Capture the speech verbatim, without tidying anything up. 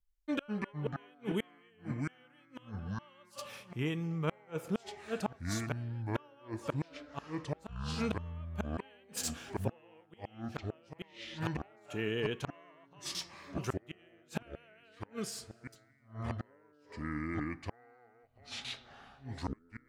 when we're lost in mirth, let us spend our past, for we have past it hundred years hence.